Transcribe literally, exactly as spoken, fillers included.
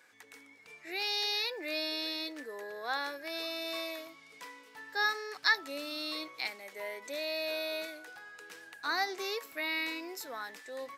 Rain, rain, go away. Come again another day. All the friends want to